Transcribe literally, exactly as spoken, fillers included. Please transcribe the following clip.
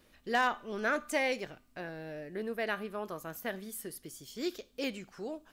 Là, on intègre euh, le nouvel arrivant dans un service spécifique et du coup,